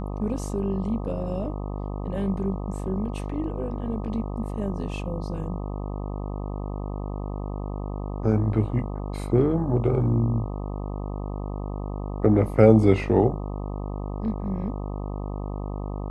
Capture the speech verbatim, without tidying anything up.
Würdest du lieber in einem berühmten Film mitspielen oder in einer beliebten Fernsehshow sein? Einen berühmten Film oder in einer Fernsehshow? Mhm.